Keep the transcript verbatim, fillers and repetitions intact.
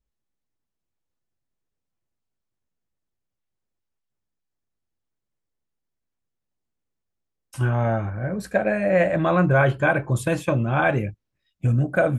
Ah, é, os caras é, é malandragem, cara, concessionária. Eu nunca